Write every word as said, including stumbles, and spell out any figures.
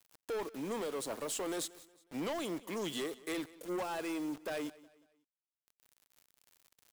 por numerosas razones, no incluye el cuarenta y